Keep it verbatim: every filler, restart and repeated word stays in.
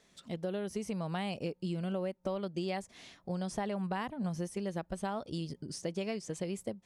Es dolorosísimo, mae, y uno lo ve todos los días. Uno sale a un bar, no sé si les ha pasado, y usted llega y usted se viste